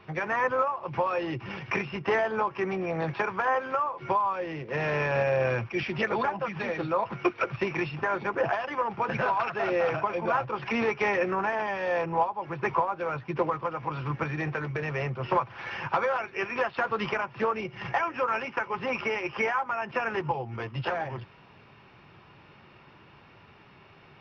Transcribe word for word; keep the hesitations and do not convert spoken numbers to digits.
Manganello, poi Crisitiello che mi nel cervello, poi eh, Crisitiello un altro pisello, sì, Crisitiello, eh, arrivano un po' di cose, qualcun altro scrive che non è nuovo queste cose, aveva scritto qualcosa forse sul presidente del Benevento, insomma aveva rilasciato dichiarazioni, è un giornalista così che, che ama lanciare le bombe, diciamo eh. così.